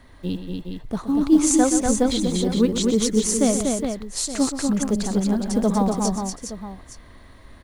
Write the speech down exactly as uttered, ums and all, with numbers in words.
The hearty self-possession with which this was said struck Mister Challoner to the heart.